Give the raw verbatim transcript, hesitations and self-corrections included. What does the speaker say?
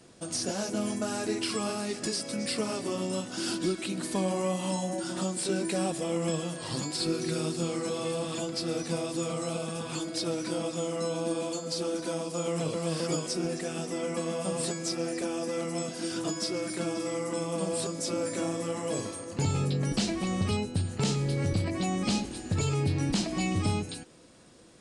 Once a nomadic tribe, distant traveler, looking for a home, hunter-gatherer, hunter-gatherer, hunter-gatherer, hunter-gatherer, hunter-gatherer, hunter-gatherer, hunter-gatherer, hunter-gatherer, hunter-gatherer.